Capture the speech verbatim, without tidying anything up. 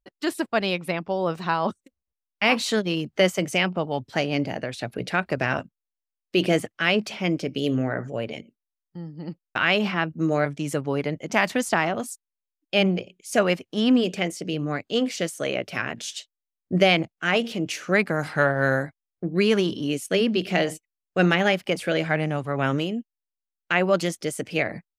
just a funny example of how. Actually, this example will play into other stuff we talk about because I tend to be more avoidant. Mm-hmm. I have more of these avoidant attachment styles. And so if Amy tends to be more anxiously attached, then I can trigger her really easily because when my life gets really hard and overwhelming, I will just disappear.